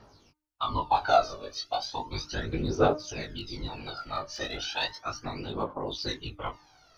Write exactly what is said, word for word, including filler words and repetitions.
Оно показывает способность Организации Объединенных Наций решать основные вопросы и проблемы.